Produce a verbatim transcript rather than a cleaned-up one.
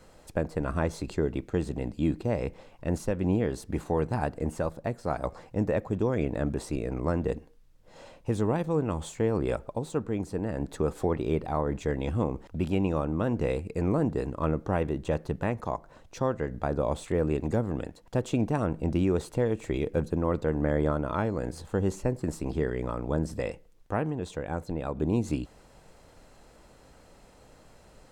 spent in a high-security prison in the U K, and seven years before that in self-exile in the Ecuadorian embassy in London. His arrival in Australia also brings an end to a forty-eight hour journey home, beginning on Monday in London on a private jet to Bangkok, chartered by the Australian government, touching down in the U S territory of the Northern Mariana Islands for his sentencing hearing on Wednesday. Prime Minister Anthony Albanese